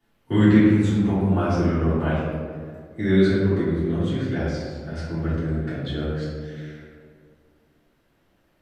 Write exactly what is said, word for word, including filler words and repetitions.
Hoy tenías un poco más de lo normal. Y debe ser porque tus noches las has convertido en canciones.